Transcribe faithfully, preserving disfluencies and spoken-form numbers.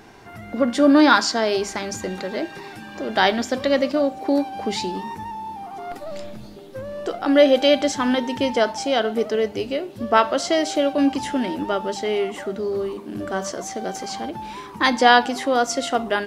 ওর জন্যই আসা এই সায়েন্স সেন্টারে। তো ডাইনোসরটাকে দেখে ও খুব খুশি। তো আমরা হেঁটে হেঁটে সামনের দিকে যাচ্ছি, আরও ভেতরের দিকে। বাপাশে সেরকম কিছু নেই, বাপাশে শুধু ওই গাছ আছে, গাছের সারি, আর যা কিছু আছে সব ডান